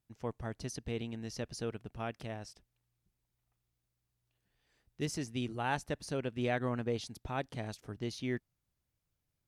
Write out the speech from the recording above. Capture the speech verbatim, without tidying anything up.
for participating in this episode of the podcast. This is the last episode of the Agro Innovations podcast for this year.